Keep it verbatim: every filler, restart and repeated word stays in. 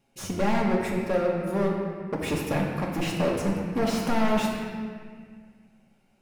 себя, в общем-то, в обществе, как вы считаете? Я считаю, что